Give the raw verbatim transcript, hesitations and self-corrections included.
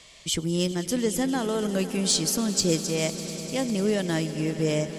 属于俺这里在那老人个军事送姐姐，要牛要那鱼呗，